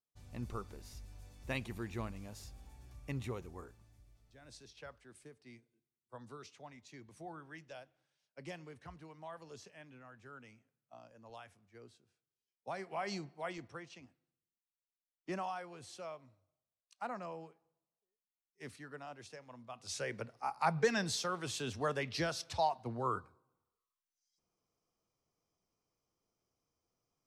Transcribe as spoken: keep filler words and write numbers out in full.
and purpose. Thank you for joining us. Enjoy the word. Genesis chapter fifty from verse twenty-two. Before we read that, again, we've come to a marvelous end in our journey uh, in the life of Joseph. Why, why, are you, why are you preaching it? You know, I was, um, I don't know if you're going to understand what I'm about to say, but I, I've been in services where they just taught the word.